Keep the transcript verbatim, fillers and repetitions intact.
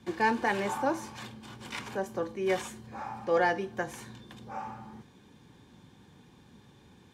Me encantan estos, estas tortillas doraditas.